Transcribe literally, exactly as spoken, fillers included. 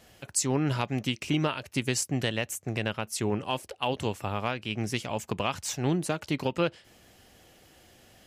Aktionen haben die Klimaaktivisten der letzten Generation oft Autofahrer gegen sich aufgebracht. Nun sagt die Gruppe,